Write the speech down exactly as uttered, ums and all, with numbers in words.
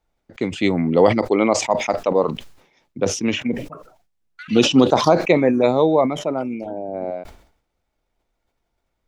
متحكم فيهم لو احنا كلنا اصحاب حتى برضه، بس مش مت... مش متحكم اللي هو مثلا